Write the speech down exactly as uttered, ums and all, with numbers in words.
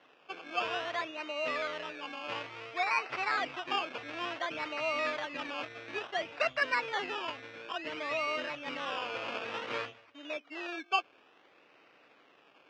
Amor, amor, amor, well, será el amor, mi amor, mi amor, yo soy todo malo, mi amor, mi amor, you make me